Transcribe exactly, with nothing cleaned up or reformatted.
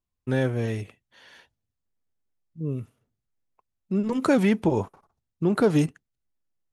né, velho? Hum. Nunca vi, pô. Nunca vi.